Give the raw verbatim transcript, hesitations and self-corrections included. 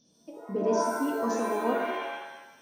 Bereziki oso gogor